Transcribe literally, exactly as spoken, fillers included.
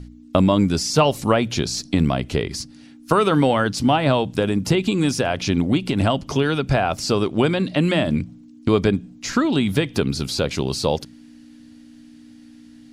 among the self-righteous in my case. Furthermore, it's my hope that in taking this action, we can help clear the path so that women and men who have been truly victims of sexual assault